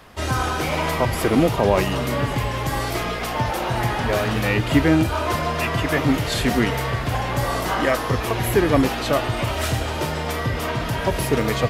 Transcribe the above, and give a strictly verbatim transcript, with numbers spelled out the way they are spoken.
カプセルも可愛い。いやいいね、駅弁、駅弁渋い。いやこれカプセルがめっちゃカプセルめちゃ